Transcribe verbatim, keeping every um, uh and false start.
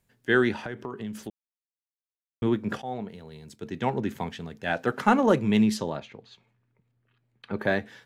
very hyper influential. We can call them aliens, but they don't really function like that. They're kind of like mini celestials. Okay,